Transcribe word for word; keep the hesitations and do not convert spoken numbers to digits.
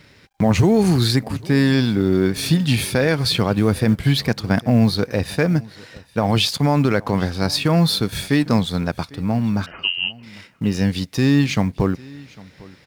Bonjour, vous écoutez le Fil du Fer sur Radio F M plus quatre-vingt-onze F M. L'enregistrement de la conversation se fait dans un appartement marqué. Mes invités, Jean-Paul